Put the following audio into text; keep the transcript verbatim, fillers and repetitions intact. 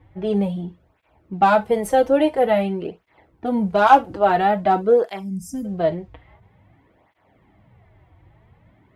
दी नहीं, बाप हिंसा थोड़े कराएंगे, तुम बाप द्वारा डबल अहिंसक बन